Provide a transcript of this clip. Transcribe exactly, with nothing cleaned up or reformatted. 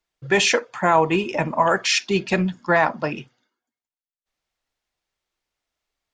Bishop Proudie and Archdeacon Grantly.